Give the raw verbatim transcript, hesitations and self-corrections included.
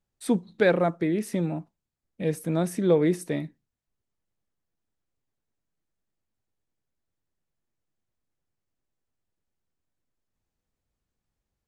súper rapidísimo. Este, no sé si lo viste.